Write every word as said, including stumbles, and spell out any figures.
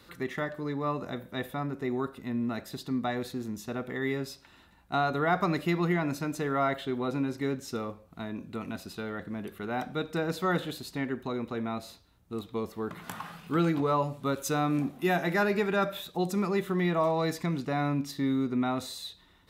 They track really well. I've, I found that they work in like system BIOSes and setup areas. Uh, the wrap on the cable here on the Sensei Raw actually wasn't as good, so I don't necessarily recommend it for that. But uh, as far as just a standard plug-and-play mouse, those both work really well. But um, yeah, I gotta give it up. Ultimately for me, it always comes down to the mouse